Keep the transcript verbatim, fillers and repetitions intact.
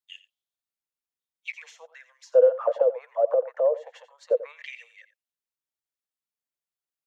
English शुद्ध एवं सरल भाषा में माता पिता और शिक्षकों से अपील की गई है।